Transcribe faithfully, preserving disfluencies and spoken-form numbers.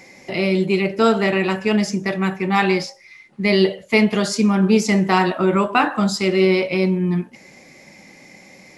el director de Relaciones Internacionales del Centro Simon Wiesenthal Europa, con sede en